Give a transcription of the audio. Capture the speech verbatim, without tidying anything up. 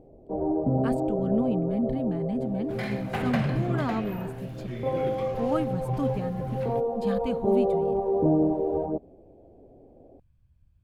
આ સ્ટોરનું inventory management સંપૂર્ણ અવ્યવસ્થિત છે. કોઈ વસ્તુ ત્યાં નથી જ્યાં તે હોવી જોઈએ.